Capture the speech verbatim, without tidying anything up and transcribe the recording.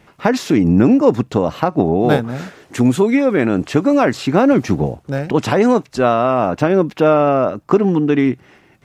할 수 있는 것부터 하고 네네. 중소기업에는 적응할 시간을 주고 네. 또 자영업자, 자영업자 그런 분들이